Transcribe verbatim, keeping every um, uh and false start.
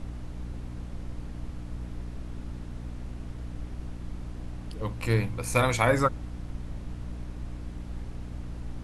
اوكي، بس انا مش عايزك.